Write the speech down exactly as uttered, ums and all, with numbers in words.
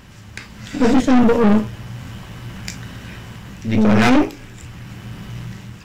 Pati isang buo. Hindi ko alam.